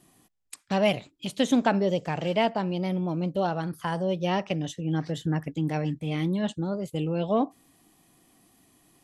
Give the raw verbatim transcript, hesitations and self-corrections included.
A ver, esto es un cambio de carrera también en un momento avanzado ya, que no soy una persona que tenga veinte años, ¿no? Desde luego.